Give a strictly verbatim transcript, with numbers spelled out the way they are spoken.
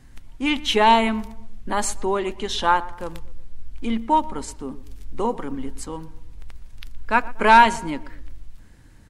Иль чаем на столике шатком, иль попросту добрым лицом. Как праздник